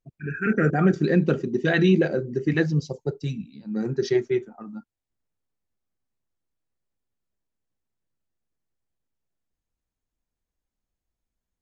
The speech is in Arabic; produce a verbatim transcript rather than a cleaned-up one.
الحركه اللي اتعملت في الانتر في الدفاع دي، لا ده في لازم الصفقات تيجي. يعني انت شايف ايه في الحوار ده؟